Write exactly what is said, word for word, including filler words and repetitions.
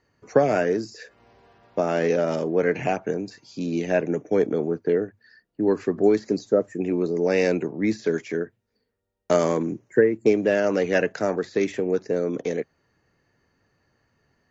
surprised by uh, what had happened. He had an appointment with her. He worked for Boyce Construction. He was a land researcher. Um, Trey came down. They had a conversation with him, and it